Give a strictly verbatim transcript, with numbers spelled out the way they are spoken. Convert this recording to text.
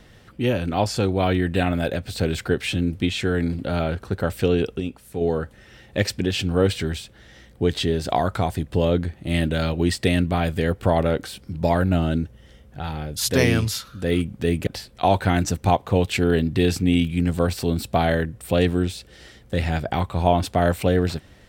Yeah, and also while you're down in that episode description, be sure and uh, click our affiliate link for Expedition Roasters, which is our coffee plug, and uh, we stand by their products, bar none. Uh, Stands. They, they they get all kinds of pop culture and Disney, Universal-inspired flavors. They have alcohol-inspired flavors.